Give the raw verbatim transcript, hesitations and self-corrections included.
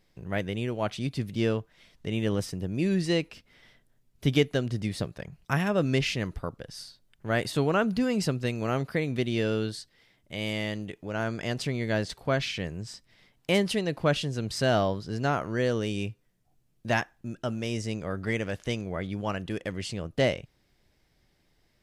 right? They need to watch a YouTube video. They need to listen to music to get them to do something. I have a mission and purpose, right? So when I'm doing something, when I'm creating videos and when I'm answering your guys' questions, answering the questions themselves is not really that amazing or great of a thing where you want to do it every single day.